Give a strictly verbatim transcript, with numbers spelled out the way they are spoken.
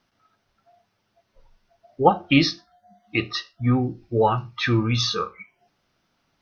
What is it you want to research?